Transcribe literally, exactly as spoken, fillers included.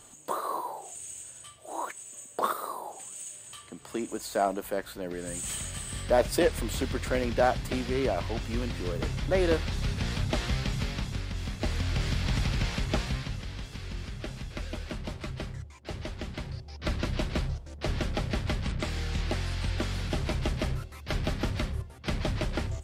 Complete with sound effects and everything. That's it from Super Training dot T V. I hope you enjoyed it. Later.